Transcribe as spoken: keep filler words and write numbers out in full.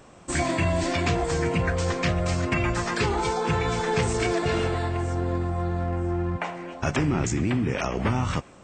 אתם מאזינים לארבע